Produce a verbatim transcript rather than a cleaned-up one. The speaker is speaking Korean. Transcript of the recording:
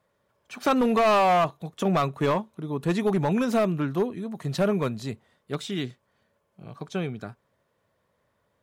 축산농가 걱정 많고요. 그리고 돼지고기 먹는 사람들도 이거 뭐 괜찮은 건지 역시 어, 걱정입니다.